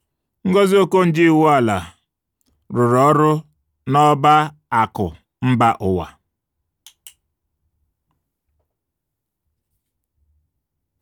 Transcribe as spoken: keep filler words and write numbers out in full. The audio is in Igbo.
Ngozi Okonjo-Iweala rụrụ ọrụ n'ọba akụ mba ụwa.